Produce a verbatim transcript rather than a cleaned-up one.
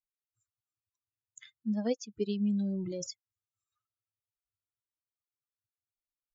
Давайте переименуем, блядь.